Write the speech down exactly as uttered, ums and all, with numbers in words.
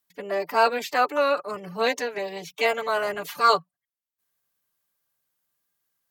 Ich bin der Kabelstapler und heute wäre ich gerne mal eine Frau.